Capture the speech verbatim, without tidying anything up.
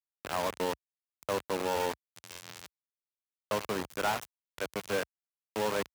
alebo celkovo celkový vzrast, pretože človek